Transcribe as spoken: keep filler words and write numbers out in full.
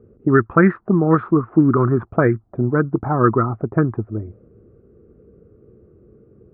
He replaced the morsel of food on his plate and read the paragraph attentively.